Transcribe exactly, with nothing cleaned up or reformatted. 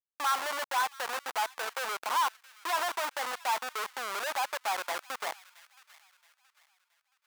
मामले में जांच करने की बात करते हुए कहा कि अगर कोई कर्मचारी दोषी मिलेगा तो कार्रवाई की जाए।